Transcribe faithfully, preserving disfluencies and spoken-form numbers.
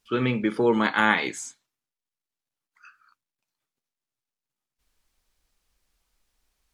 swimming before my eyes.